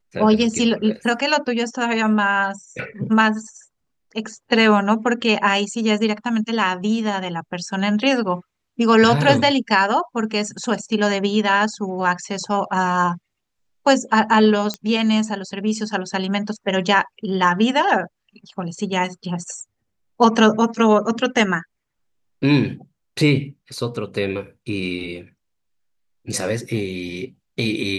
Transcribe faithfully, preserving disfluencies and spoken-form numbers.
O sea, Oye, sí, que lo- creo que lo tuyo es todavía más, más extremo, ¿no? Porque ahí sí ya es directamente la vida de la persona en riesgo. Digo, lo otro es claro, delicado porque es su estilo de vida, su acceso a, pues, a, a los bienes, a los servicios, a los alimentos, pero ya la vida, híjole, sí, ya es, ya es otro, otro, otro tema. mm, sí, es otro tema. Y, y ¿sabes? Y, y,